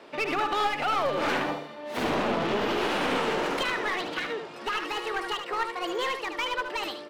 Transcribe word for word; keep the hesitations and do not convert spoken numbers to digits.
Into a black hole! Don't worry, Captain. That vessel will set course for the nearest available planet.